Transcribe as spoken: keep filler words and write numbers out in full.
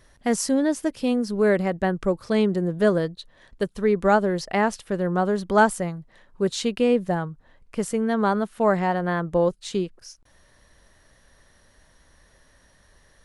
As soon as the king's word had been proclaimed in the village, the three brothers asked for their mother's blessing, which she gave them, kissing them on the forehead and on both cheeks.